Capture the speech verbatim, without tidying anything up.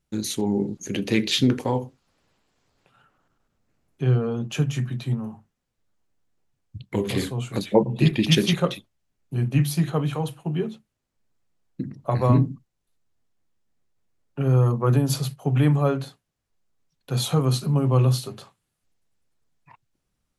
so für den täglichen Gebrauch? Äh, ChatGPT nur. Das Okay, war's also wirklich. Deep, hauptsächlich DeepSeek, ha- ChatGPT. ja, DeepSeek habe ich ausprobiert, aber Mhm. äh, bei denen ist das Problem halt, der Server ist immer überlastet.